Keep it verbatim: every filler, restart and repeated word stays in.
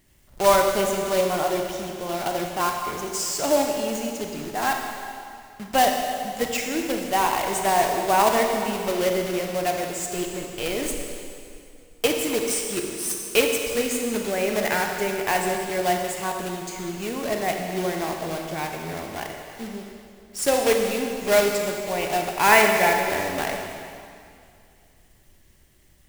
or placing blame on other people or other factors. It's so easy to do that. But the truth of that is that while there can be validity of whatever the statement is, it's an excuse. It's placing the blame and acting as if your life is happening to you and that you are not the one driving your own life. Mm-hmm. So when you grow to the point of, I am driving my own life,